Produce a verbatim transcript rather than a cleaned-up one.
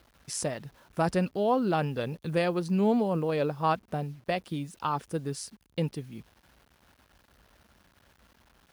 said that in all London there was no more loyal heart than Becky's after this interview.